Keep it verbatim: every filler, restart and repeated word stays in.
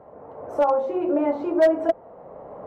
So she, man, she really took